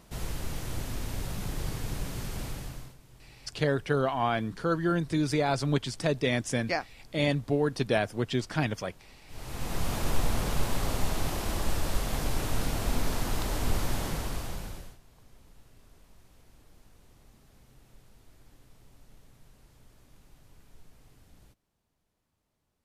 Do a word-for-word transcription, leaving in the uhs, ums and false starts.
Character on Curb Your Enthusiasm, which is Ted Danson, yeah. and Bored to Death, which is kind of like